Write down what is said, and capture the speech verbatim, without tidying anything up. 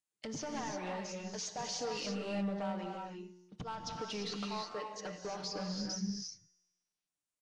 In some areas, especially in the Irma Valley, the plants produce carpets of blossoms.